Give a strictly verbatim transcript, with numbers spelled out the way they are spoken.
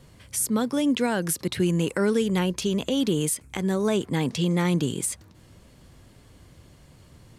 smuggling drugs between the early nineteen eighties and the late nineteen nineties.